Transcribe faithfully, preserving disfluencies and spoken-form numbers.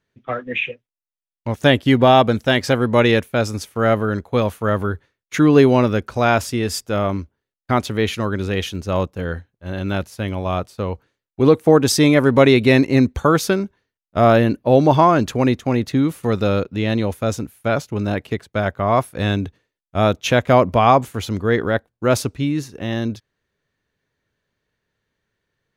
partnership. Well, thank you, Bob, and thanks everybody at Pheasants Forever and Quail Forever. Truly one of the classiest um, conservation organizations out there, and, and that's saying a lot. So we look forward to seeing everybody again in person uh, in Omaha in twenty twenty-two for the, the annual Pheasant Fest when that kicks back off. And uh, check out Bob for some great rec recipes and